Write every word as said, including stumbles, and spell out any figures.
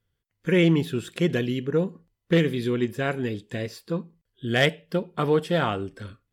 Premi su scheda libro per visualizzarne il testo letto a voce alta.